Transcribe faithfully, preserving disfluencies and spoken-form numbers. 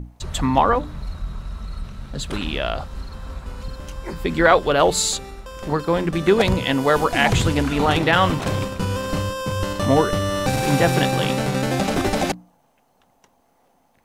tomorrow as we uh, figure out what else we're going to be doing and where we're actually going to be lying down more indefinitely.